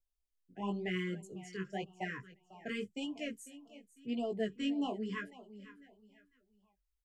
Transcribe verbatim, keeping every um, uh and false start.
on meds and stuff like that. But I think it's, you know, the thing that we have